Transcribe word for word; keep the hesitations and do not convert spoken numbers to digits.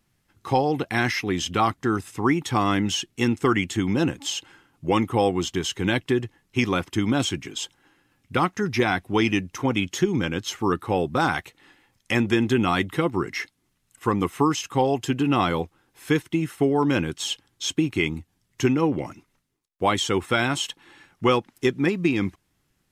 called Ashley's doctor three times in thirty-two minutes. One call was disconnected. He left two messages. Doctor Jack waited twenty-two minutes for a call back and then denied coverage. From the first call to denial, fifty-four minutes, speaking to no one. Why so fast? Well, it may be important.